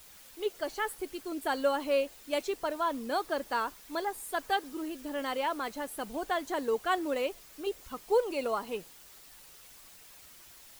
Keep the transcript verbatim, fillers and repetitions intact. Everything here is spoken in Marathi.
मी कशा स्थितीतून चाललो आहे याची पर्वा न करता मला सतत गृहीत धरणाऱ्या माझ्या सभोवतालच्या लोकांमुळे मी थकून गेलो आहे.